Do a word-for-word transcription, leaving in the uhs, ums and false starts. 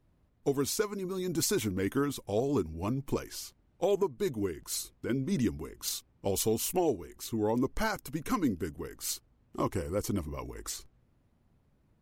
Over seventy million decision makers all in one place. All the big wigs, then medium wigs. Also small wigs who are on the path to becoming big wigs. Okay, that's enough about wigs.